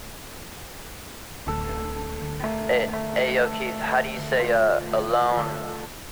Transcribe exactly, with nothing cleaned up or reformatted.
Hey, hey, yo, Keith, how do you say uh, alone